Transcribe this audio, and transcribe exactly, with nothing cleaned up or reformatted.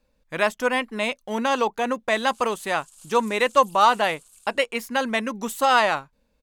Restaurant ਨੇ ਉਨ੍ਹਾਂ ਲੋਕਾਂ ਨੂੰ ਪਹਿਲਾਂ ਪਰੋਸਿਆ ਜੋ ਮੇਰੇ ਤੋਂ ਬਾਅਦ ਆਏ ਅਤੇ ਇਸ ਨਾਲ ਮੈਨੂੰ ਗੁੱਸਾ ਆਇਆ।